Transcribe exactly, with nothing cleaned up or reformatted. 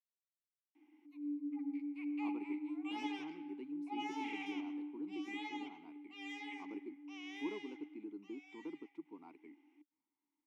அவர்கள் தனக்கான எதையும் செய்து கொள்ள இயலாத குழந்தைகளைப் போல ஆனார்கள். அவர்கள் புற உலகத்திலிருந்து தொடர்பற்று போனார்கள்.